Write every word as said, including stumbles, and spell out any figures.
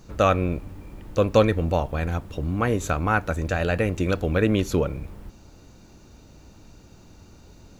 ตอนต้นๆที่ผมบอกไว้นะครับผมไม่สามารถตัดสินใจอะไรได้จริงๆแล้วผมไม่ได้มีส่วน